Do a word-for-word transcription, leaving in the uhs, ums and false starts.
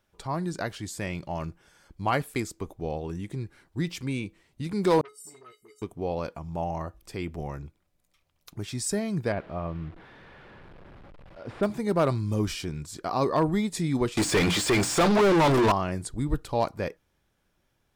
Tanya's actually saying on my Facebook wall, and you can reach me, you can go and see my Facebook wall at Amar Taborn. But she's saying that um, something about emotions. I'll, I'll read to you what she's saying. She's saying somewhere along the lines, we were taught that